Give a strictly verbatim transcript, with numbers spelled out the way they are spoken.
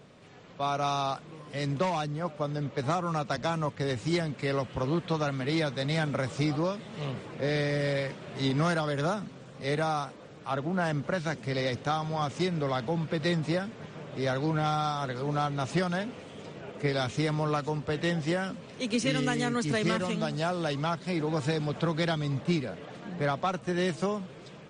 Para en dos años, cuando empezaron a atacarnos, que decían que los productos de Almería tenían residuos, eh, y no era verdad, era algunas empresas que le estábamos haciendo la competencia y algunas, algunas naciones que le hacíamos la competencia y quisieron y dañar nuestra quisieron imagen. dañar la imagen y luego se demostró que era mentira. Pero aparte de eso,